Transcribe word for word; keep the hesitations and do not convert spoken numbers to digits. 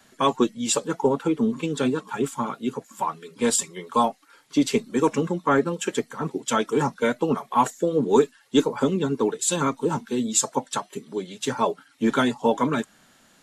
包括二十一個推動經濟一體化以及繁榮嘅成員國。之前美國總統拜登出席柬埔寨舉行嘅東南亞峰會，以及響印度尼西亞舉行嘅二十國集團會議之後，預計賀錦麗